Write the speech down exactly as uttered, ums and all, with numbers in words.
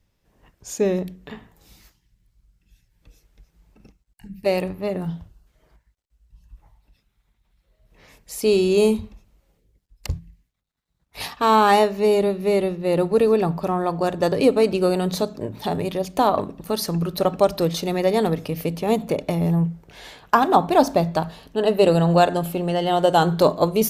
Sì, è vero, è vero. Sì? Ah, è vero, è vero, è vero, pure quello ancora non l'ho guardato. Io poi dico che non so, cioè, in realtà forse è un brutto rapporto col cinema italiano perché effettivamente... eh, non- Ah no, però aspetta, non è vero che non guardo un film italiano da tanto. Ho visto